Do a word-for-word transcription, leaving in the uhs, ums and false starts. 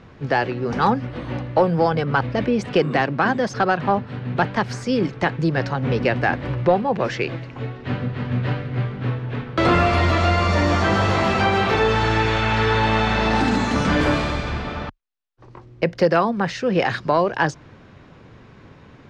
در یونان عنوان مطلبی است که در بعد از خبرها به تفصیل تقدیمتان می گردد. با ما باشید. ابتدا مشروع اخبار از